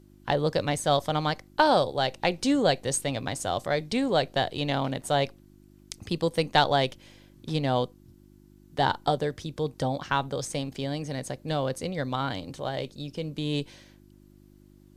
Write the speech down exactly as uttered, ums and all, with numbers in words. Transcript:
I look at myself and I'm like, oh, like I do like this thing of myself, or I do like that, you know, and it's like, people think that like, you know, that other people don't have those same feelings. And it's like, no, it's in your mind. Like you can be